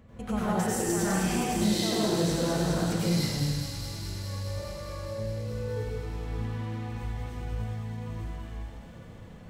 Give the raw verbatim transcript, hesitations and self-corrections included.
Because my head and shoulders were under competition.